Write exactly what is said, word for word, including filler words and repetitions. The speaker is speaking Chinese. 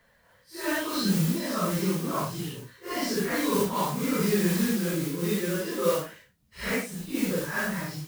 虽然说是明面上的一些无脑技术，但是还有好没有些人生哲理，我就觉得这个台词剧本安排是